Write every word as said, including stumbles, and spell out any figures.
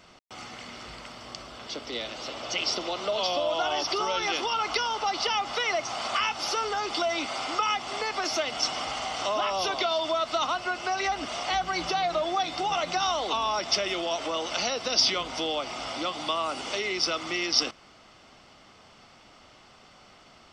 Trippier, it's a decent one, launched oh, forward. That is glorious! Brilliant. What a goal by João Felix! Absolutely magnificent! Oh. That's a goal worth a hundred million every day of the week. What a goal! Oh, I tell you what, Will, hey, this young boy, young man, he is amazing.